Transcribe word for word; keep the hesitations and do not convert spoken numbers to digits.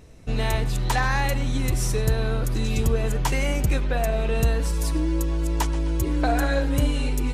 That you lie to yourself. Do you ever think about us too? You hurt me.